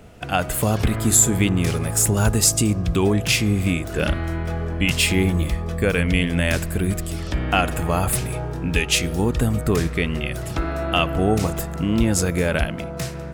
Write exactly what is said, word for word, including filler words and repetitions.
От фабрики сувенирных сладостей Dolce Vita. Печенье, карамельные открытки, арт-вафли, да чего там только нет. А повод не за горами.